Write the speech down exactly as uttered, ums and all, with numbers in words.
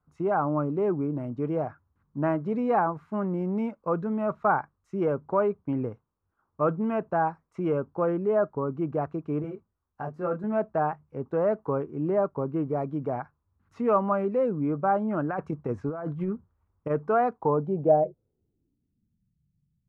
tí àwọn iléèwé Nàìjíríà. Nàìjíríà ń fúnni ní ọdún mẹ́fà ti ẹ̀kọ́ ìpìlẹ̀, ọdún mẹ́ta ti ẹ̀kọ́ ilé-ẹ̀kọ́ gíga kékeré àti ọdún mẹ́ta ètò ẹ̀kọ́ ilé-ẹ̀kọ́ gíga gíga. Tí ọmọ ilé-ìwé bá yàn láti tẹ̀síwájú ẹ̀tọ́ ẹ̀kọ́ gíga